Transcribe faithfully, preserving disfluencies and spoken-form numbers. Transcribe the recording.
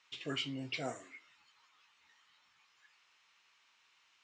person in town.